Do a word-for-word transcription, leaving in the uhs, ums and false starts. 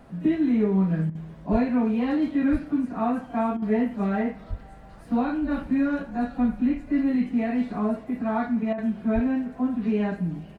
Billionen Euro jährliche Rüstungsausgaben weltweit sorgen dafür, dass Konflikte militärisch ausgetragen werden können und werden.